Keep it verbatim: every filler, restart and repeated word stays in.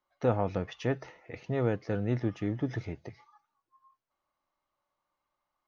Тэ хоолой бичээд эхний байдлаар нийлүүлж эвлүүлэг хийдэг.